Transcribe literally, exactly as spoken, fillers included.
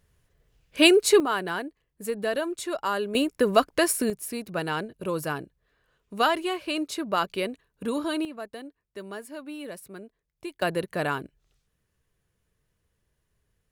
ہیٚنٛدۍ چھِ مانان زِ دھرم چھُ عالمی تہٕ وقتس سۭتۍ سۭتۍ بنان روزان، واریاہ ہیٚنٛدۍ چھِ باقین روحٲنی وتن تہٕ مذہبی رسمن تہِ قدر کران۔